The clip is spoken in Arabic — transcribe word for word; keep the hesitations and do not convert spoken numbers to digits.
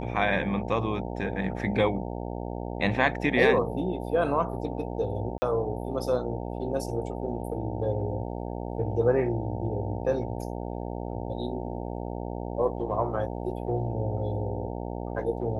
ومنطاد في الجو. يعني في حاجات كتير يعني. ايوه، في في انواع كتير جدا يعني. انت وفي مثلا في ناس اللي بشوفهم في ال- في الجبال ال- التلج، عمالين برضه معاهم عدتهم وحاجاتهم